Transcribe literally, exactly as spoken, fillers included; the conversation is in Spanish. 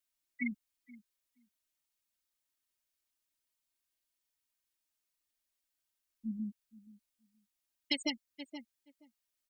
Ujú. Sí, sí, sí, sí, sí, sí.